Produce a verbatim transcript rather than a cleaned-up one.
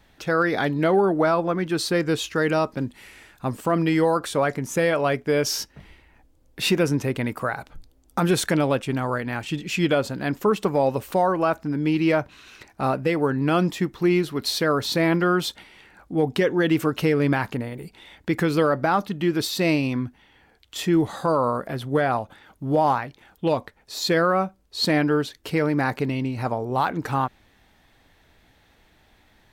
Terry, I know her well. Let me just say this straight up, and I'm from New York, so I can say it like this. She doesn't take any crap. I'm just going to let you know right now. She she doesn't. And first of all, the far left in the media, uh, they were none too pleased with Sarah Sanders. Well, get ready for Kayleigh McEnany, because they're about to do the same to her as well. Why? Look, Sarah Sanders, Kayleigh McEnany have a lot in common.